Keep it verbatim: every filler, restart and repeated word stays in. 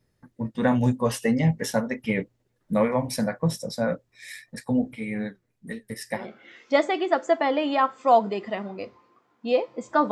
cultura muy costeña, a pesar de que no vivamos en la costa. O sea, es como que el pescado. जैसे कि सबसे पहले ये आप frog देख रहे होंगे, ये इसका